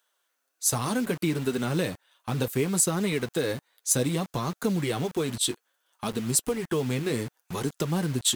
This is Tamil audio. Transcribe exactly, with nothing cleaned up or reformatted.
சாரம் கட்டி இருந்ததுனால அந்த ஃபேமஸான இடத்த சரியா பார்க்க முடியாம போயிருச்சு. அது மிஸ் பண்ணிட்டோமேன்னு வருத்தமா இருந்துச்சு.